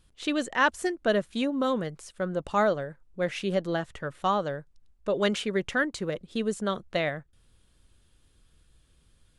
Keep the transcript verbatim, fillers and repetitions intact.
She was absent but a few moments from the parlor where she had left her father, but when she returned to it, he was not there.